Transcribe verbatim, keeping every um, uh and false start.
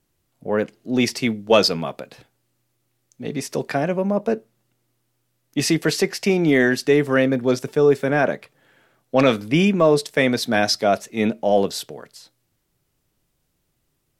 Or at least he was a Muppet. Maybe still kind of a Muppet? You see, for sixteen years, Dave Raymond was the Phillie Phanatic, one of the most famous mascots in all of sports.